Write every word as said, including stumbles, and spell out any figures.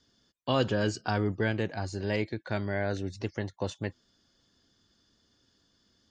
Others are rebranded as Leica cameras with different cosmetics.